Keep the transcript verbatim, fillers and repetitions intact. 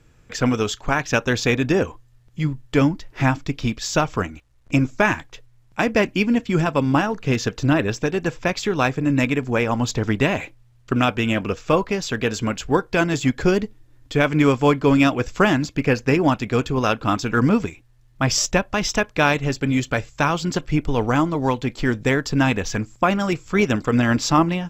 some of those quacks out there say to do. You don't have to keep suffering. In fact, I bet even if you have a mild case of tinnitus that it affects your life in a negative way almost every day. From not being able to focus or get as much work done as you could, to having to avoid going out with friends because they want to go to a loud concert or movie. My step-by-step guide has been used by thousands of people around the world to cure their tinnitus and finally free them from their insomnia,